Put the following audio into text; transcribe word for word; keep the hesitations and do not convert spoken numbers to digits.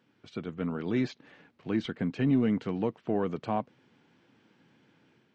that have been released. Police are continuing to look for the top